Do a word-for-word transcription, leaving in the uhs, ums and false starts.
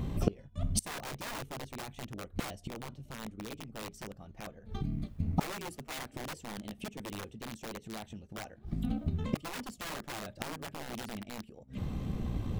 clear. So ideally for this reaction to work best, you'll want to find reagent-grade silicon powder. I will use the product for this one in a future video to demonstrate its reaction with water. If you want to store your product, I would recommend using an ampule.